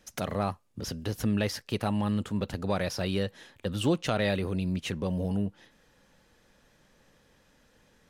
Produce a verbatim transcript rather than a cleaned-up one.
ተጠራ በስደትም ላይ ስኬታማነቱን በተግባር ያሳየ ለብዙዎች አርአያ ሊሆን የሚችል በመሆኑ